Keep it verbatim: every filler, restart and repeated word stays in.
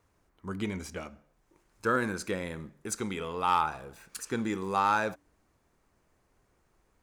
We're getting this dub. During this game, it's going to be live. It's going to be live.